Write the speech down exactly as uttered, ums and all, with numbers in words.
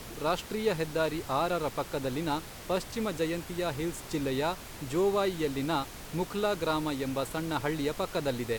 ರಾಷ್ಟ್ರೀಯ ಹೆದ್ದಾರಿ ಆರರ ಪಕ್ಕದಲ್ಲಿನ ಪಶ್ಚಿಮ ಜಯಂತಿಯಾ ಹಿಲ್ಸ್ ಜಿಲ್ಲೆಯ ಜೋವಾಯಿಯಲ್ಲಿನ ಮುಖ್ಲಾ ಗ್ರಾಮ ಎಂಬ ಸಣ್ಣ ಹಳ್ಳಿಯ ಪಕ್ಕದಲ್ಲಿದೆ.